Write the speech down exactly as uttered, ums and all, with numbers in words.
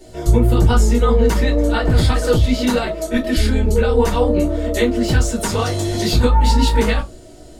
Und verpasst dir noch nen Tritt, alter Scheiß auf Stichelei. Bitte schön, blaue Augen, endlich hast du zwei. Ich glaub mich nicht beherrscht.